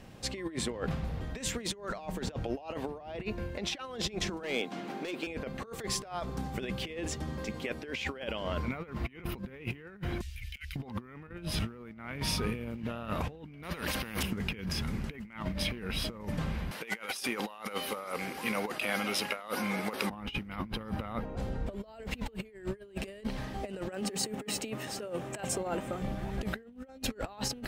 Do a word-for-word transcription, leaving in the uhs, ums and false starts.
Ski Resort. This resort offers up a lot of variety and challenging terrain, making it the perfect stop for the kids to get their shred on. Another beautiful day here. Impeccable groomers, really nice, and uh, a whole another experience for the kids. Big mountains here, so they got to see a lot of, um, you know, what Canada's about and what the Montjuïc Mountains are about. A lot of people here are really good, and the runs are super steep, so that's a lot of fun. The groom runs were awesome